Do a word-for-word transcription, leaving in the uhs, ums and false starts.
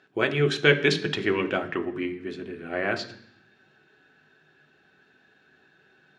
When do you expect this particular doctor will be visited? I asked.